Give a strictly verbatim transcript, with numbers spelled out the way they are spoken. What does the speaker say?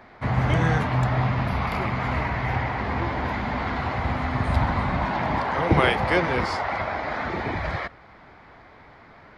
Oh my goodness.